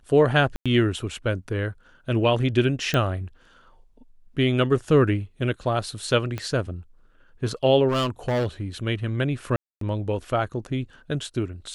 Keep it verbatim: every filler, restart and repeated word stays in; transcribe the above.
Four happy years were spent there, and while he didn't shine, being number thirty in a class of seventy-seven, his all-around qualities made him many friends among both faculty and students.